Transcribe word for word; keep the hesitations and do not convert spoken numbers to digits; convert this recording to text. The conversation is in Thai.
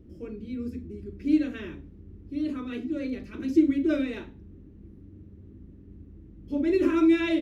คนที่รู้สึกดีคือพี่ต่างหากที่ทำอะไรที่ตัวเองอยากทำทั้งชีวิตเลยอ่ะผมไม่ได้ทำไง